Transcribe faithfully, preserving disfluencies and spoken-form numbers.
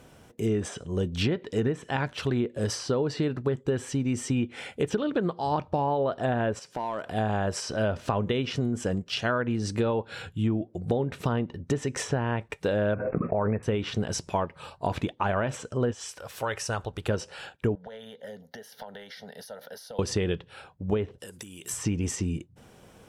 is legit. It is actually associated with the C D C. It's a little bit an oddball as far as uh, foundations and charities go. You won't find this exact uh, organization as part of the I R S list, for example, because the way uh, this foundation is sort of associated with the C D C